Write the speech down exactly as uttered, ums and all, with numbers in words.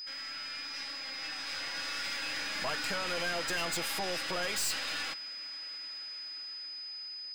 Mike Kerner now down to fourth place.